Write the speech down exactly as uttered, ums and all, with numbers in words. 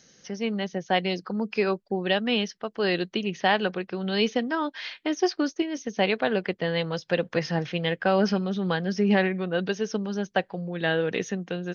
Eso es innecesario, es como que o cúbrame eso para poder utilizarlo, porque uno dice, no, esto es justo y necesario para lo que tenemos, pero pues al fin y al cabo somos humanos y algunas veces somos hasta acumuladores, entonces